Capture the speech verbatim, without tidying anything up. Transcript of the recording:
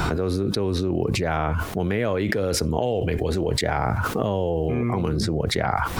都是都是我家，我没有一个什么哦，美国是我家，哦，澳门是我家，